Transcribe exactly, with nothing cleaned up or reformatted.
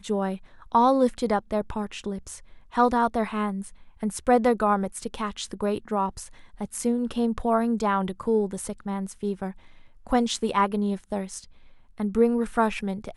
joy, all lifted up their parched lips, held out their hands, and spread their garments to catch the great drops that soon came pouring down to cool the sick man's fever, quench the agony of thirst, and bring refreshment to